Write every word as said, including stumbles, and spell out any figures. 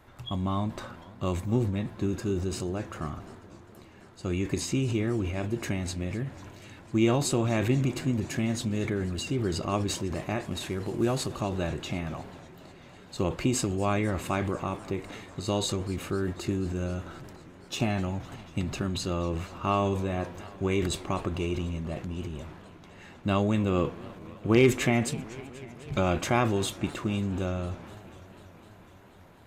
amount of movement due to this electron. So you can see here we have the transmitter. We also have in between the transmitter and receiver is obviously the atmosphere, but we also call that a channel. So a piece of wire, a fiber optic, is also referred to the channel in terms of how that wave is propagating in that medium. Now when the wave trans uh, travels between the